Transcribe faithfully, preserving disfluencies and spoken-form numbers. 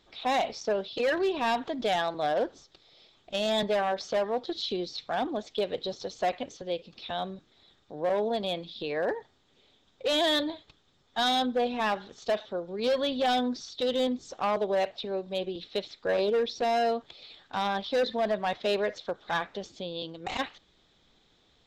Okay, so here we have the downloads, and there are several to choose from. Let's give it just a second so they can come rolling in here. And um, they have stuff for really young students all the way up through maybe fifth grade or so. Uh, here's one of my favorites for practicing math.